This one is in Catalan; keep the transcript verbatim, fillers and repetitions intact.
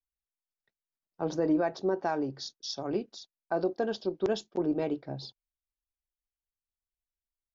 Els derivats metàl·lics sòlids adopten estructures polimèriques.